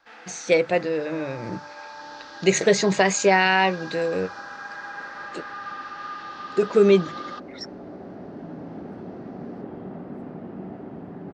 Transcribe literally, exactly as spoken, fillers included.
S'il y avait pas de, heu, d'expression faciale ou de de de comédie.